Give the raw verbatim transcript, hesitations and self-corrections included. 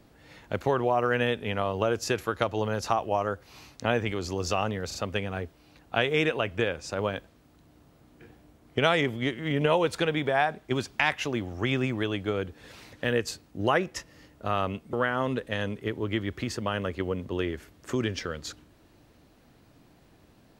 I poured water in it, you know, let it sit for a couple of minutes, hot water. And I think it was lasagna or something, and I, I ate it like this. I went, you know, you, you, you know it's going to be bad? It was actually really, really good. And it's light, um, round, and it will give you peace of mind like you wouldn't believe. Food insurance.